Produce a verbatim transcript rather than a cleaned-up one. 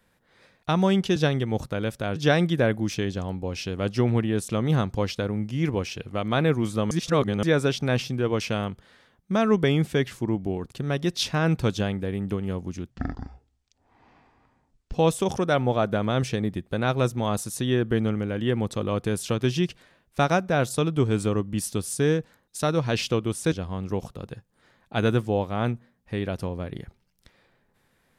اما اینکه جنگ مختلف در جنگی در گوشه جهان باشه و جمهوری اسلامی هم پاش در اون گیر باشه و من روزنامه‌نویس را ازش نشنیده باشم، من رو به این فکر فرو برد که مگه چند تا جنگ در این دنیا وجود داره؟ پاسخ رو در مقدمه هم شنیدید. به نقل از مؤسسه بین‌المللی مطالعات استراتژیک فقط در سال دو هزار و بیست و سه صد و هشتاد و سه جهان رخ داده. عدد واقعاً حیرت آوریه.